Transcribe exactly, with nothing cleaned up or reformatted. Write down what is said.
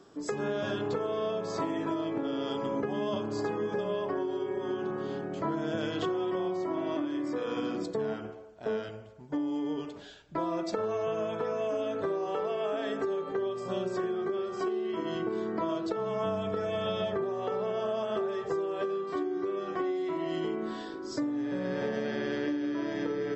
Scent of cinnamon wafts through the hold, treasure of spices, damp and mold. Batavia glides across the silver sea, Batavia rides silent to the lee.